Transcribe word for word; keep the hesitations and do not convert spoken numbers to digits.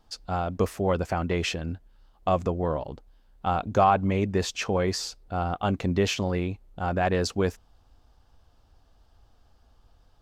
uh, before the foundation of the world. Uh, God made this choice uh, unconditionally, uh, that is with